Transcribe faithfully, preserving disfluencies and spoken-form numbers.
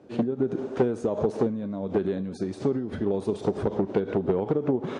hiljadite zaposlen je na Odeljenju za istoriju Filozofskog fakulteta u Beogradu,